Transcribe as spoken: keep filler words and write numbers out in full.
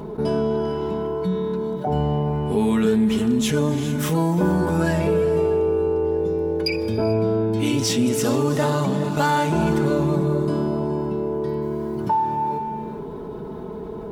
无论贫穷富贵，一起走到白头。